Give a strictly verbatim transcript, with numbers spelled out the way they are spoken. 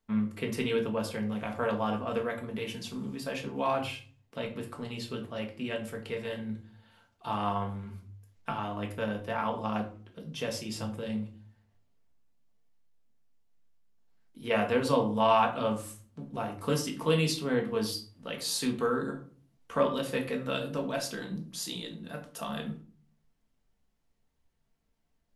um, continue with the Western. Like I've heard a lot of other recommendations for movies I should watch, like with Clint Eastwood, like The Unforgiven, um, uh, like the the Outlaw Jesse something. Yeah, there's a lot of like Clint Clint Eastwood was like super prolific in the the Western scene at the time.